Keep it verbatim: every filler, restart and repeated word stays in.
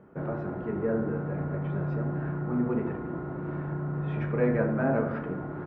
Face à Kyriel d'accusation au niveau des tribunaux. Si je pourrais également rajouter